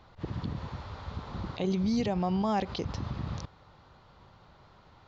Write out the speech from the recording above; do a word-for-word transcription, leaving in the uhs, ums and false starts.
эльвира мамаркет